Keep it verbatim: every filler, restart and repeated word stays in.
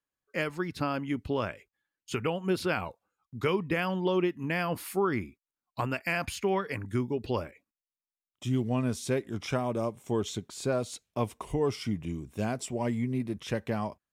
every time you play. So don't miss out. Go download it now free on the App Store and Google Play. Do you want to set your child up for success? Of course you do. That's why you need to check out